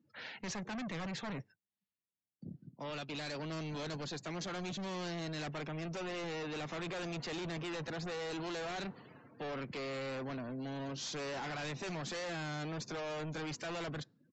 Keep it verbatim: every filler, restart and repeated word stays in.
exactamente, Gary Suárez? Hola Pilar, Egunon. Bueno, pues estamos ahora mismo en el aparcamiento de, de la fábrica de Michelin, aquí detrás del Boulevard, porque, bueno, hemos, eh, agradecemos eh, a nuestro entrevistado, a la persona